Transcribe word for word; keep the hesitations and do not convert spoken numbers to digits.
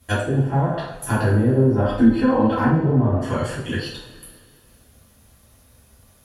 Herzinfarkt hat er mehrere Sachbücher und einen Roman veröffentlicht.